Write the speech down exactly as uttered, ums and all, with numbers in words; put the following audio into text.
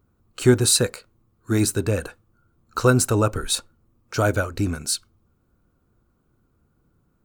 Cure the sick, raise the dead, cleanse the lepers, drive out demons.